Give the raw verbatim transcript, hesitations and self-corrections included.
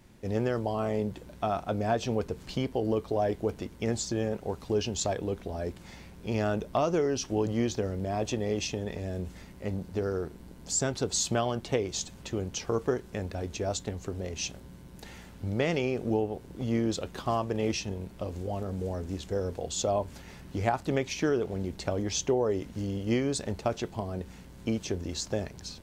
And in their mind, uh, imagine what the people look like, what the incident or collision site looked like. And others will use their imagination and, and their sense of smell and taste to interpret and digest information. Many will use a combination of one or more of these variables. So you have to make sure that when you tell your story, you use and touch upon each of these things.